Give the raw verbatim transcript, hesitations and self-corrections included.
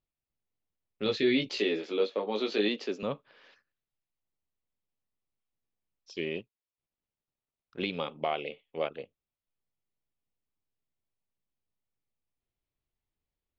Los ceviches, los famosos ceviches, ¿no? Sí. Lima, vale, vale.